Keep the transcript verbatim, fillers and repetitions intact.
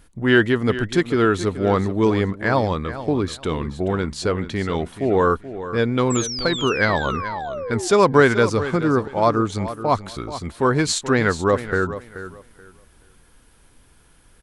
We are given the particulars of one William Allen of Holystone, born in seventeen oh four and known as Piper Allen, and celebrated as a hunter of otters and foxes, and for his strain of rough-haired